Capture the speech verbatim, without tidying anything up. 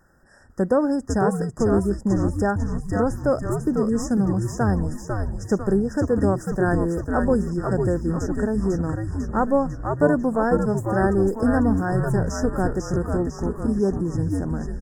Та довгий час, коли їхнє життя просто в підвішеному стані, щоб приїхати до Австралії або їхати в іншу країну, або перебувають в Австралії і намагаються шукати притулку і є біженцями.